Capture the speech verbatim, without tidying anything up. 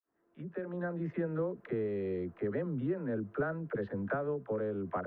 Y terminan diciendo que, que ven bien el plan presentado por el partido.